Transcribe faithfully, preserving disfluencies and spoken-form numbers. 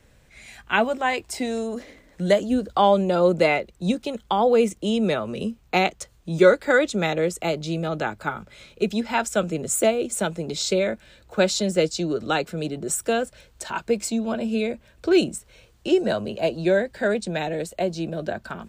I would like to let you all know that you can always email me at your courage matters at gmail dot com. If you have something to say, something to share, questions that you would like for me to discuss, topics you want to hear, please email me at your courage matters at gmail dot com.